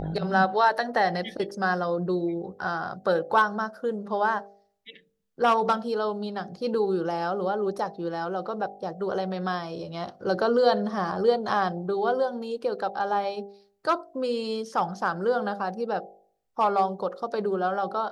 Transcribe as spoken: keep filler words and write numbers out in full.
ยอมรับว่าตั้งแต่ Netflix มาเราดูอ่าเปิดกว้างมากขึ้น เพราะว่าเราบางทีเรามีหนังที่ดูอยู่แล้ว หรือว่ารู้จักอยู่แล้ว เราก็แบบอยากดูอะไรใหม่ ๆ อย่างเงี้ยแล้วก็เลื่อนหาเลื่อนอ่าน ดูว่าเรื่องนี้เกี่ยวกับอะไร ก็มีสองสามเรื่องนะคะ ที่แบบพอลองกดเข้าไปดูแล้วเราก็